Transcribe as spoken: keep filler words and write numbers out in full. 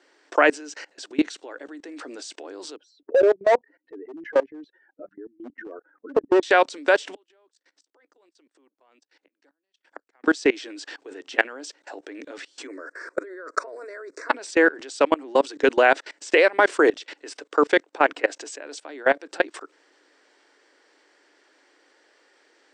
prizes as we explore everything from the spoils of spoiled milk to the hidden treasures of your meat drawer. We're going to dish out some vegetable jokes, sprinkle in some food puns, and garnish our conversations with a generous helping of humor. Whether you're a culinary connoisseur or just someone who loves a good laugh, Stay Out of My Fridge is the perfect podcast to satisfy your appetite for